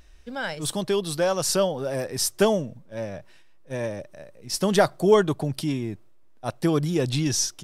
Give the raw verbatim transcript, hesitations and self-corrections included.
Demais. Os conteúdos dela são, é, estão, é, é, estão de acordo com o que a teoria diz que